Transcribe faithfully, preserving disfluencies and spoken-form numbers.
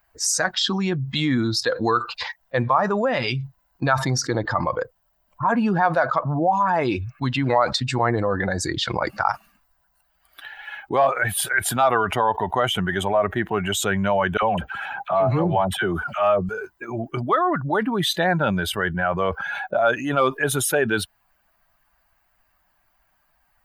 sexually abused at work. And by the way, nothing's going to come of it. How do you have that? Co- Why would you want to join an organization like that? Well, it's it's not a rhetorical question because a lot of people are just saying, no, I don't, uh, mm-hmm. I don't want to. Uh, where would, where do we stand on this right now, though? Uh, you know, as I say, there's